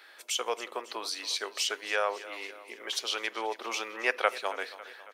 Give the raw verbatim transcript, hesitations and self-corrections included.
w przewodni kontuzji się przewijał i, i myślę, że nie było drużyn nietrafionych